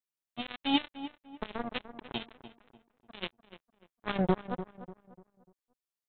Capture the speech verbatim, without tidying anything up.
Cuando